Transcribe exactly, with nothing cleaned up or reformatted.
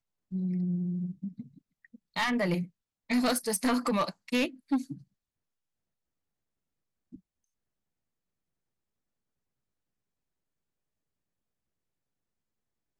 Mm, ándale. Justo estaba como, ¿qué?